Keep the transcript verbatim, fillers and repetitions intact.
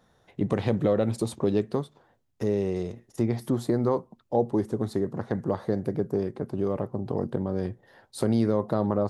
Y por ejemplo, ahora en estos proyectos, eh, ¿sigues tú siendo o pudiste conseguir, por ejemplo, a gente que te, que te ayudara con todo el tema de sonido, cámaras?